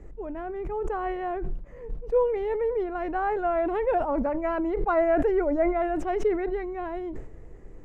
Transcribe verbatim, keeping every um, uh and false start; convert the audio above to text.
หัวหน้าไม่เข้าใจอะช่วงนี้ไม่มีรายได้เลยถ้าเกิดออกจากงานนี้ไปจะอยู่ยังไงจะใช้ชีวิตยังไง